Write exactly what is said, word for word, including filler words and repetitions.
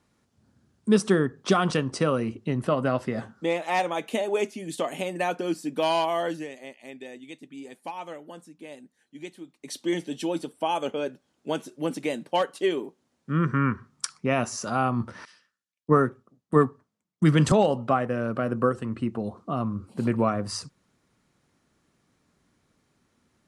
Mister John Gentili in Philadelphia. Man, Adam, I can't wait till you start handing out those cigars and, and, and uh, you get to be a father once again. You get to experience the joys of fatherhood once once again. Part two. Mm-hmm. Yes. Um, we're we're we've been told by the by the birthing people, um, the midwives.